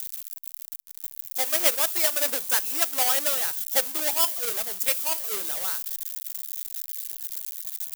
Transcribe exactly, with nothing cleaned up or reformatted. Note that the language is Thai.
ผมไม่เห็นว่าเตียงมันจะถูกจัดเรียบร้อยเลยอ่ะผมดูห้องอื่นแล้วผมเช็คห้องอื่นแล้วอ่ะ